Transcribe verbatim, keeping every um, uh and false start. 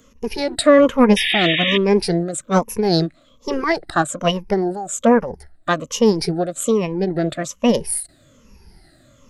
If he had turned toward his friend when he mentioned Miss Gwilt's name, he might possibly have been a little startled by the change he would have seen in Midwinter's face.